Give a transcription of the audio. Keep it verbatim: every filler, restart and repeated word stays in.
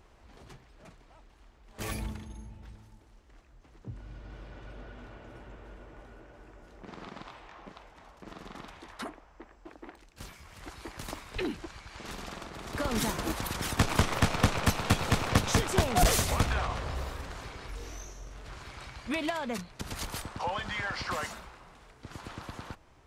Reloading. Calling the airstrike.